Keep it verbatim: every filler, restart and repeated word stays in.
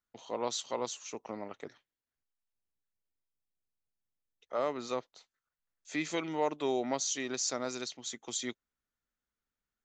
وخلاص خلاص وشكرا على كده. اه بالظبط. في فيلم برضو مصري لسه نازل اسمه سيكو سيكو.